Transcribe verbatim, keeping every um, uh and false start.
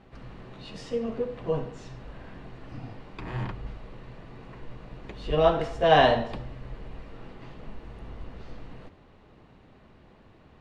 She's saying a good point. She'll understand.